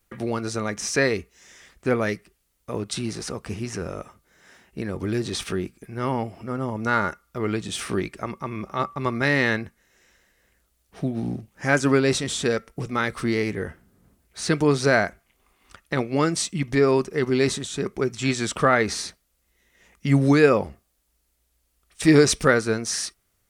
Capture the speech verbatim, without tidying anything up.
everyone doesn't like to say. They're like, oh, Jesus, okay, he's a, you know, religious freak. No, no, no, I'm not a religious freak. I'm, I'm, I'm a man who has a relationship with my Creator. Simple as that. And once you build a relationship with Jesus Christ, you will feel His presence.